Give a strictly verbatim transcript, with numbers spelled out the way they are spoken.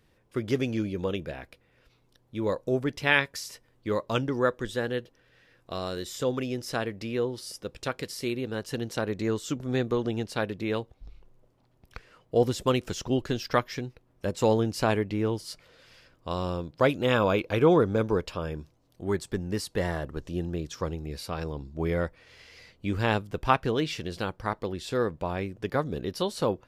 for giving you your money back. You are overtaxed. You're underrepresented. Uh, there's so many insider deals. The Pawtucket Stadium, that's an insider deal. Superman Building, insider deal. All this money for school construction, that's all insider deals. Um, right now, I, I don't remember a time where it's been this bad with the inmates running the asylum, where you have the population is not properly served by the government. It's also